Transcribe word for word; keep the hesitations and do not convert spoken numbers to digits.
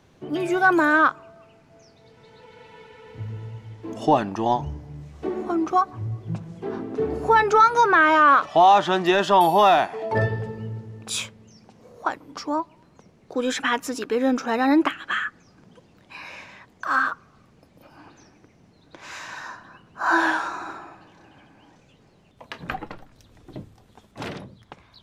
你去干嘛？换装。换装？换装干嘛呀？花神节盛会。切，换装，估计是怕自己被认出来让人打吧。啊！哎呀！